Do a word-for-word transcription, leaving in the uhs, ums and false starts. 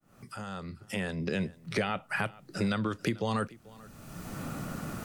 um, and and got a number of people on our